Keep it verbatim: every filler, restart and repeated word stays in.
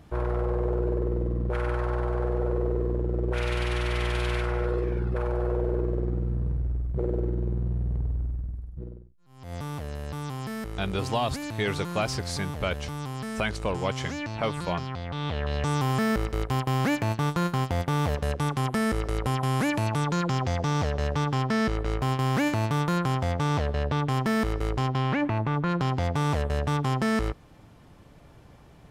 And as last, here's a classic synth patch. Thanks for watching, have fun.